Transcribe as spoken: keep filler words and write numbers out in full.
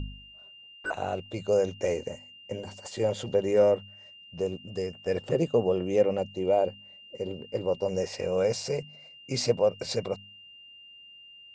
al Pico del Teide. En la estación superior del, del teleférico volvieron a activar el, el botón de S O S y se, por- se